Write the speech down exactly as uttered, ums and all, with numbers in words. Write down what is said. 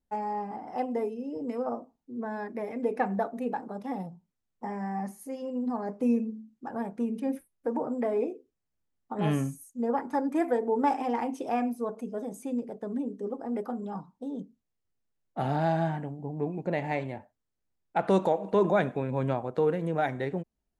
À, em đấy nếu mà, mà để em đấy cảm động thì bạn có thể à, xin hoặc là tìm, bạn có thể tìm trên Facebook em đấy, hoặc là Ừ. s- nếu bạn thân thiết với bố mẹ hay là anh chị em ruột thì có thể xin những cái tấm hình từ lúc em đấy còn nhỏ ý. À, đúng đúng đúng, cái này hay nhỉ. À, tôi có tôi cũng có ảnh của hồi nhỏ của tôi đấy, nhưng mà ảnh đấy không